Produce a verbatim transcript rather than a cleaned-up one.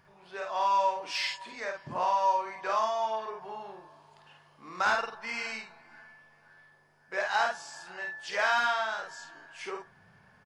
روز آشتی پایدار بود، مردی به عزم جزم چو